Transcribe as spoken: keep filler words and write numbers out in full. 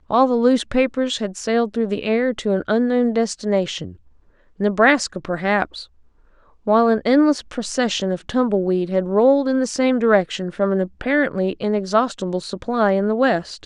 All the loose papers had sailed through the air to an unknown destination. Nebraska, perhaps, while an endless procession of tumbleweed had rolled in the same direction from an apparently inexhaustible supply in the west.